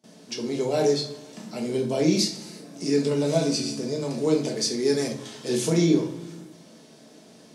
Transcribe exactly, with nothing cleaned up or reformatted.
ocho mil hogares a nivel país, y dentro del análisis, y teniendo en cuenta que se viene el frío,